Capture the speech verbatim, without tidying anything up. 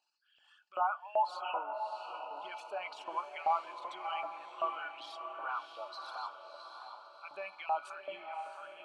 But I also give thanks for what God is doing in others around us. I thank God for you.